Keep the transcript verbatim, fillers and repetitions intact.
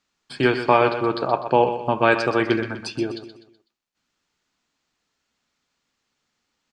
Vielfalt wird der Abbau immer weiter reglementiert.